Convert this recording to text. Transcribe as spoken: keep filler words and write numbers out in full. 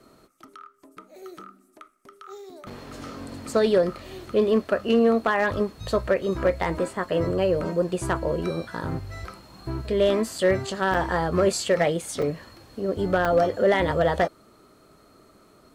So, yun. Yun, yun yung parang super importante sa akin ngayon. Buntis ako, yung um, cleanser, tsaka uh, moisturizer. Yung iba, wala, wala na, wala tayo.